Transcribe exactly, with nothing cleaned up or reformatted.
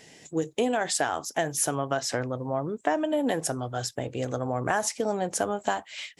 within ourselves. And some of us are a little more feminine and some of us may be a little more masculine, and some of that